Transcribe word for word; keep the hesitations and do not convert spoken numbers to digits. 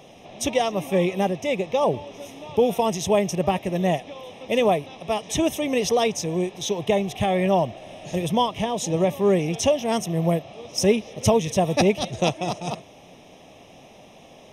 took it out of my feet and had a dig at goal. Ball finds its way into the back of the net. Anyway, about two or three minutes later, we, the sort of game's carrying on, and it was Mark Halsey, the referee, and he turns around to me and went, "See, I told you to have a dig."